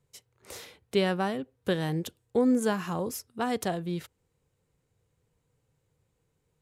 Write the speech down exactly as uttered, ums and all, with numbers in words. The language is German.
Derweil brennt unser Haus weiter wie